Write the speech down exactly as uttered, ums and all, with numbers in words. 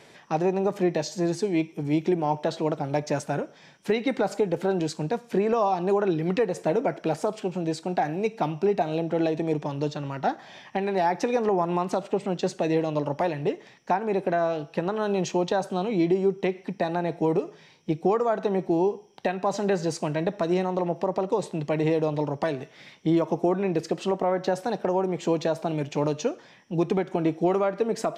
అదేవిధంగా free test series week weekly మాక్ టెస్ట్లు కూడా కండక్ట్ చేస్తారు. ఫ్రీకి ప్లస్కి డిఫరెన్స్ చూసుకుంటే ఫ్రీలో అన్నీ కూడా లిమిటెడ్ ఇస్తాడు, బట్ ప్లస్ సబ్స్క్రిప్షన్ తీసుకుంటే అన్ని కంప్లీట్ అన్లిమిటెడ్లో అయితే మీరు పొందొచ్చు అనమాట. అండ్ నేను యాక్చువల్గా అందులో వన్ మంత్ సబ్స్క్రిప్షన్ వచ్చేసి పదిహేడు వందల రూపాయలు అండి. కానీ మీరు ఇక్కడ కింద నేను షో చేస్తున్నాను ఈడియూ టెక్ టెన్ అనే కోడ్. ఈ కోడ్ వాడితే మీకు టెన్ పర్సెంటేజ్ డిస్కౌంట్ అంటే పదిహేను వందల ముప్పై రూపాయలకి వస్తుంది, పదిహేడు వందల రూపాయలది. ఈ యొక్క కోడ్ నేను డిస్క్రిప్షన్లో ప్రొవైడ్ చేస్తాను, ఇక్కడ కూడా మీకు షో చేస్తాను, మీరు చూడొచ్చు. గుర్తుపెట్టుకోండి, ఈ కోడ్ వాడితే మీకు సబ్